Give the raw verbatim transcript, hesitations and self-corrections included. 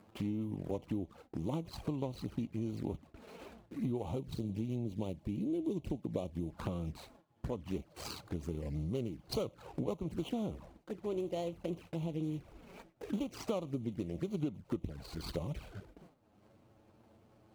to what your life's philosophy is, what your hopes and dreams might be, and then we'll talk about your current projects, because there are many. So, welcome to the show. Good morning, Dave. Thank you for having me. Let's start at the beginning. It's a good, good place to start.